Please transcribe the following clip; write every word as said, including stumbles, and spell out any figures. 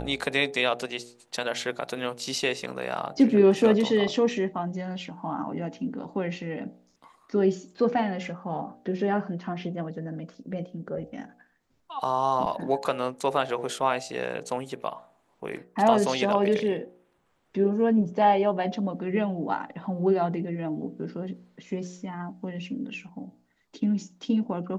你肯定得要自己整点诗歌，就那种机械性的呀。就比如说，就是收拾房间的时候啊，我就要听歌，或者是做一做饭的时候，比如说要很长时间，我就在那听一边听歌一边。啊，我可能做饭时候会刷一些综艺吧，会还有的时候就是，比如说你在要完成某个任务啊，很无聊的一个任务，比如说学习啊或者什么的时候，听听一会儿歌。